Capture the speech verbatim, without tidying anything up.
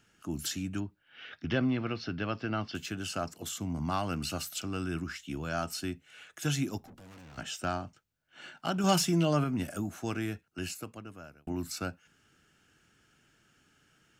třídu, kde mě v roce devatenáct set šedesát osm málem zastřelili ruští vojáci, kteří okupovali náš stát, a dohasínala ve mně euforie listopadové revoluce